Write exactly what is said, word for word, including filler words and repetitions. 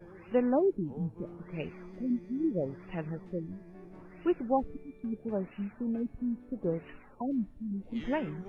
The lady interrogates can always tell her things, with what preparation she may choose to give on some complaint.